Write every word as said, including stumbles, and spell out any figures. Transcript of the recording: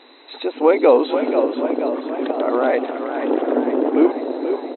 It's just wiggles, wiggles, wiggles, wiggles. All right, all right, all right. Move, move.